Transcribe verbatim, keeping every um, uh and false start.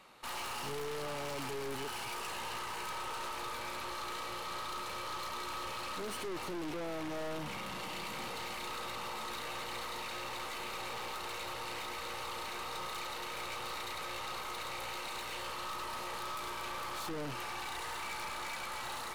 Yeah, I believe it. They're still coming down now. So